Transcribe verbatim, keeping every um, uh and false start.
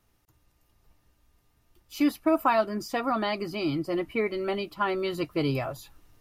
She was profiled in several magazines and appeared in many Thai music videos.